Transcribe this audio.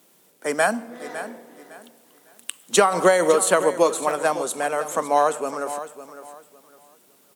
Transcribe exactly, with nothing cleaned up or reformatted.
Amen? Amen? Amen? John Gray wrote several books. One of them was Men Are From Mars, Women Are From Mars.